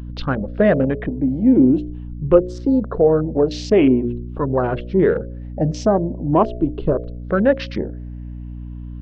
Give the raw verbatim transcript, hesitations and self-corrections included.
time of famine, it could be used, but seed corn was saved from last year, and some must be kept for next year.